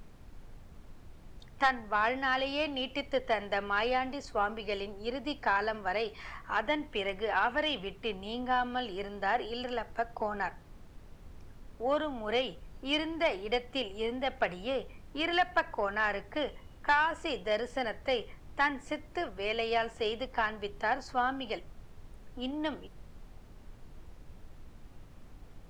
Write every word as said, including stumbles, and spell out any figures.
தன் வாழ்நாளையே நீட்டித்து தந்த மாயாண்டி சுவாமிகளின் இறுதி காலம் வரை அதன் பிறகு அவரை விட்டு நீங்காமல் இருந்தார் இல்லப்ப கோனார். ஒரு முறை இருந்த இடத்தில் இருந்தபடியே இருளப்ப கோனாருக்கு காசி தரிசனத்தை தன் சித்து வேலையால் செய்து காண்பித்தார் சுவாமிகள். இன்னும்